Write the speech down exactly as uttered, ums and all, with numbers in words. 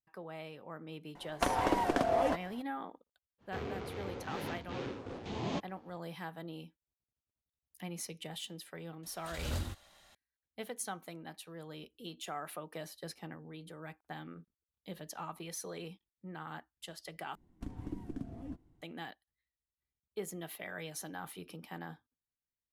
away or maybe just say, you know, that that's really tough. I don't I don't really have any any suggestions for you. I'm sorry. If it's something that's really H R focused, just kind of redirect them. If it's obviously not just a gossip thing that is nefarious enough, you can kind of